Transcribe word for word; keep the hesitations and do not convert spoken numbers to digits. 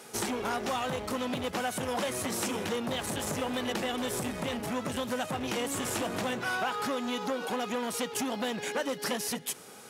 Avoir l'économie n'est pas là selon récession. Les mères se surmènent, les pères ne subviennent plus aux besoins de la famille et se surprennent à cogner donc quand la violence est urbaine. La détresse est